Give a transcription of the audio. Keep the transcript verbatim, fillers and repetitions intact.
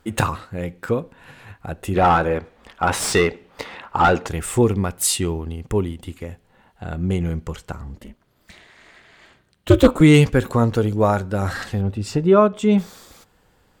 ecco, attirare a sé altre formazioni politiche eh, meno importanti. Tutto qui per quanto riguarda le notizie di oggi.